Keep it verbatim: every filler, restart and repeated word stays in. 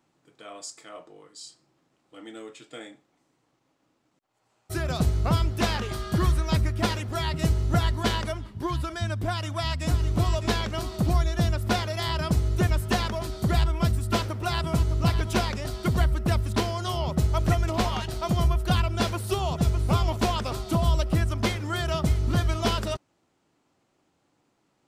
the Dallas Cowboys. Let me know what you think. I'm daddy, cruising like a caddy, bragging, rag rag 'em, bruise 'em in a paddy wagon, pull a magnum, point it in, I spat it at 'em, then I stab 'em, grab 'em like to start to blab 'em, like a dragon, the breath of death is going on, I'm coming hard, I'm one with God I'm never saw, I'm a father, to all the kids I'm getting rid of, living larger.